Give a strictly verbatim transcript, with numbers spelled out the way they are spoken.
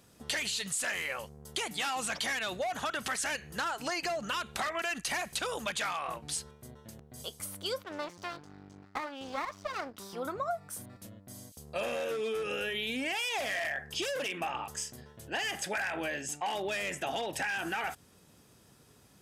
Cation sale! Get y'all's a can of one hundred percent not legal, not permanent tattoo my jobs! Excuse me, mister. Are y'all selling Cutie Marks? Oh, uh, yeah! Cutie Marks! That's what I was always the whole time, not a